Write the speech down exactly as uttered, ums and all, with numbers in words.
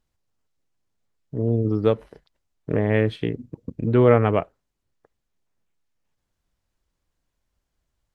مم، بالظبط. ماشي. دور انا بقى.